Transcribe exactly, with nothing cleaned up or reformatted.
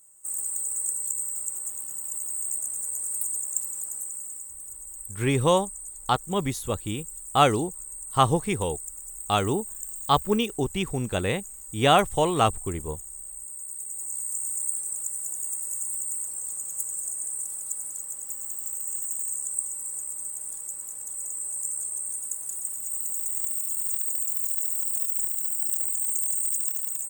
দৃঢ়, আত্মবিশ্বাসী আৰু সাহসী হওক, আৰু আপুনি অতি সোনকালে ইয়াৰ ফল লাভ কৰিব।